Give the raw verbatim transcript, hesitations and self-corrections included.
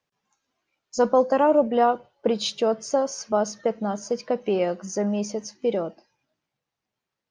За полтора рубля причтется с вас пятнадцать копеек за месяц вперед.